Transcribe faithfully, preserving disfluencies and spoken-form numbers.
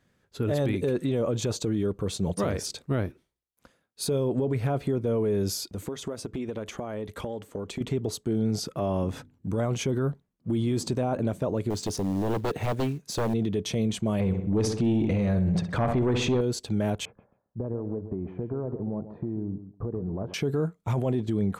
so to and, speak. Uh, you know, adjust to your personal taste. Right, right. So what we have here, though, is the first recipe that I tried called for two tablespoons of brown sugar. We used that, and I felt like it was just a little bit heavy, so I needed to change my whiskey and coffee ratios to match better with the sugar. I didn't want to put in less sugar. I wanted to increase